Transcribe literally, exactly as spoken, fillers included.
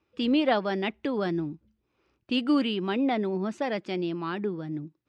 ತಿಮಿರವ ನಟ್ಟುವನು ತಿಗುರಿ ಮಣ್ಣನು ಹೊಸ ರಚನೆ ಮಾಡುವನು.